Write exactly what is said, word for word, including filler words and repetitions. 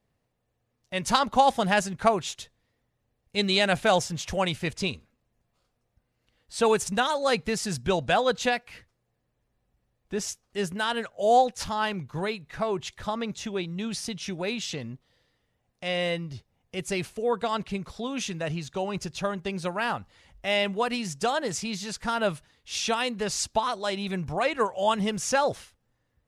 And Tom Coughlin hasn't coached in the N F L since twenty fifteen. So it's not like this is Bill Belichick. This is not an all-time great coach coming to a new situation, and it's a foregone conclusion that he's going to turn things around. And what he's done is he's just kind of shined this spotlight even brighter on himself.